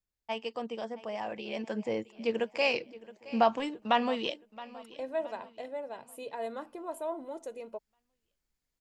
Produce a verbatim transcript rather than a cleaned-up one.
Ay, que contigo se puede abrir, entonces yo creo que va muy, van muy bien. Es verdad, es verdad. Sí, además que pasamos mucho tiempo.